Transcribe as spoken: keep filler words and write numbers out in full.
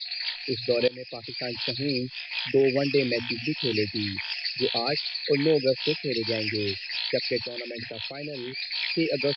اس دورے میں پاکستان سمیت دو ون ڈے میچز بھی کھیلے گی جو آٹھ اور نو اگست کو کھیلے جائیں گے، جبکہ ٹورنامنٹ کا فائنل چھ اگست